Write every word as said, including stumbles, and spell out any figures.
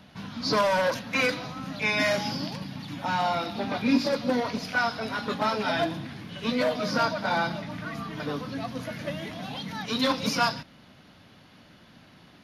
So, tip is, uh, kung mag-isip mo istak ang atubangan, inyong isak ka, ano? Inyong isak